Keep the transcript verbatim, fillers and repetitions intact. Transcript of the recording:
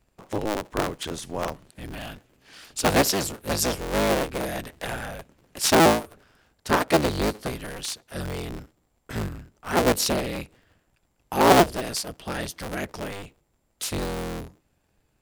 full approach as well. Amen. So this is this is really good. Uh, so talking to youth leaders, I mean, I would say all of this applies directly to